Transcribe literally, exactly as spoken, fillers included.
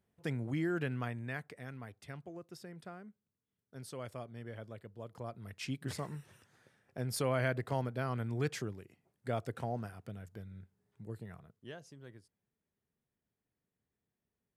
something weird in my neck and my temple at the same time. And so I thought maybe I had like a blood clot in my cheek or something. And so I had to calm it down and literally got the Calm app, and I've been working on it. Yeah, it seems like it's